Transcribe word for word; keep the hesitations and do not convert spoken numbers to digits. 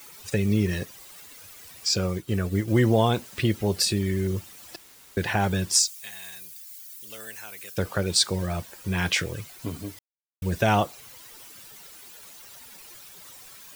if they need it. So, you know, we, we want people to good habits and learn how to get their credit score up naturally mm-hmm. without